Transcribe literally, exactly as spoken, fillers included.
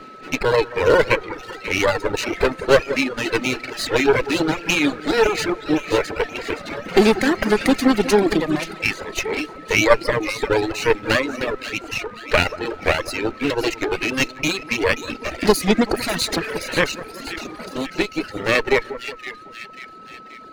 И колокольчик, я замшитым флахриной домик свою родину и вырушу у господарничестве. Летак летить від джунглями. Із речей, та як завжди лише найнеобхідніше. Карти, працю, невеличкий годинник і піарі. Дослідник у хащах. Страшно. У диких недрях.